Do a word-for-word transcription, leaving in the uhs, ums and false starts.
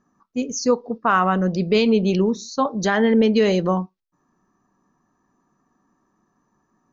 Si occupavano di beni di lusso già nel Medioevo.